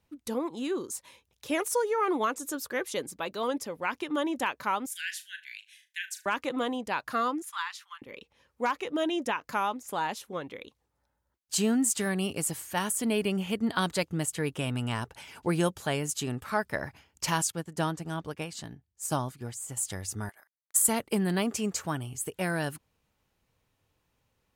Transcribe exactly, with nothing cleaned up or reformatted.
don't use. Cancel your unwanted subscriptions by going to rocketmoney.com slash Wondery. That's rocketmoney.com slash Wondery. rocketmoney.com slash Wondery. June's Journey is a fascinating hidden object mystery gaming app where you'll play as June Parker, tasked with a daunting obligation: solve your sister's murder. Set in the nineteen twenties, the era of